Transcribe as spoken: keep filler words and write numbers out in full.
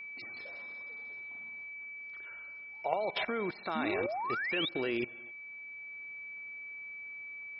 All true science is simply